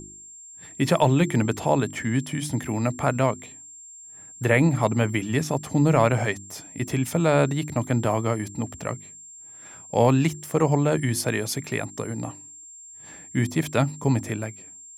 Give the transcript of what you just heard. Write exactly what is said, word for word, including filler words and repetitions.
Ikke alle kunne betale tjue tusen kroner per dag. Dreng hadde med vilje satt honoraret høyt, i tilfelle det gikk noen dager uten oppdrag. Og litt for å holde useriøse klienter unna. Utgifter kom i tillegg.